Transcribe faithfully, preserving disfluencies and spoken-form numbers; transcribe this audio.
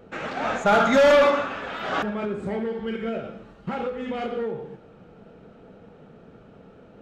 साथियों, हमारे सौ लोग मिलकर हर रविवार को